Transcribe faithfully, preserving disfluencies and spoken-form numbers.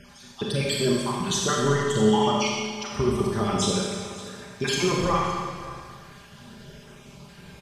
to take them from discovery to launch to proof of concept. It's no problem.